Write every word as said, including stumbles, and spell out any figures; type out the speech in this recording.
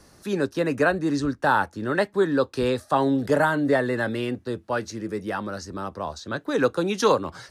Fino ottiene grandi risultati, non è quello che fa un grande allenamento e poi ci rivediamo la settimana prossima, è quello che ogni giorno